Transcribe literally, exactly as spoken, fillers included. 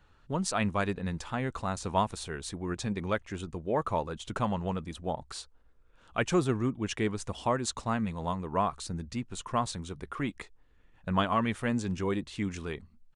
Once I invited an entire class of officers who were attending lectures at the War College to come on one of these walks. I chose a route which gave us the hardest climbing along the rocks and the deepest crossings of the creek, and my army friends enjoyed it hugely.